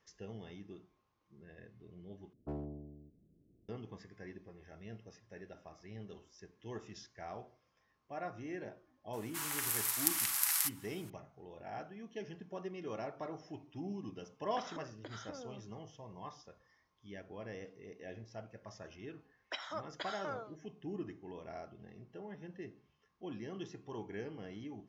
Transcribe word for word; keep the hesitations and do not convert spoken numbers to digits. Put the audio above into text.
questão aí do, né, do novo com a Secretaria de Planejamento, com a Secretaria da Fazenda, o setor fiscal, para ver a, a origem dos recursos que vêm para Colorado e o que a gente pode melhorar para o futuro das próximas administrações, não só nossa, que agora é, é, a gente sabe que é passageiro, mas para o futuro de Colorado, né? Então a gente, olhando esse programa aí, o